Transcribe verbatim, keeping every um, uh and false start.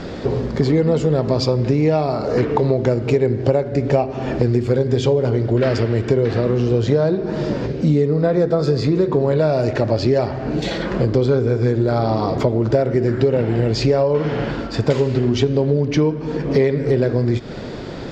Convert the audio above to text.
Que si bien no es una pasantía, es como que adquieren práctica en diferentes obras vinculadas al Ministerio de Desarrollo Social y en un área tan sensible como es la discapacidad. Entonces, desde la Facultad de Arquitectura de la Universidad O R se está contribuyendo mucho en, en la condición